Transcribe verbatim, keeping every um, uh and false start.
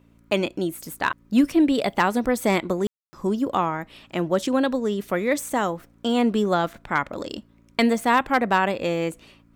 and it needs to stop. You can be a thousand percent believe who you are and what you want to believe for yourself and be loved properly. And the sad part about it is